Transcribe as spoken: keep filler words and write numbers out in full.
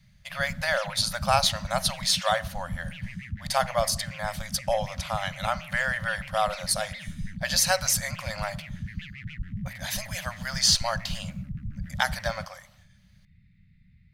right there, which is the classroom, and that's what we strive for here. We talk about student athletes all the time, and I'm very, very proud of this. I, I just had this inkling, like, like I think we have a really smart team, academically.